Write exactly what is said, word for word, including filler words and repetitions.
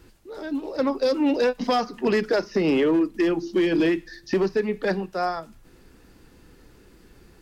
Não, eu, não, eu, não, eu, não, eu não faço política assim. Eu, eu fui eleito. Se você me perguntar